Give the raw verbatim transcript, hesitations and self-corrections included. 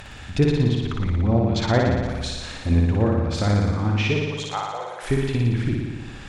The distance between Wilma's hiding place and the door on the side of the Han ship was not more than fifteen feet,